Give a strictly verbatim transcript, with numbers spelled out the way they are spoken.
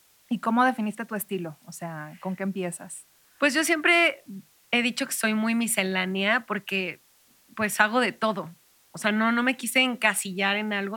¿Y cómo definiste tu estilo? O sea, ¿con qué empiezas? Pues yo siempre he dicho que soy muy miscelánea porque pues hago de todo. O sea, no, no me quise encasillar en algo.